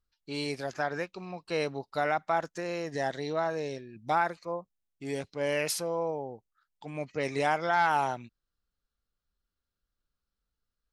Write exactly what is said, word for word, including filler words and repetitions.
y tratar de como que buscar la parte de arriba del barco y después de eso como pelearla